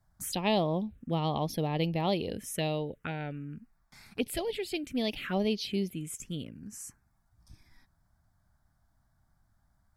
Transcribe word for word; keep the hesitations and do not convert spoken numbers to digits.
style while also adding value. So um, it's so interesting to me, like how they choose these teams.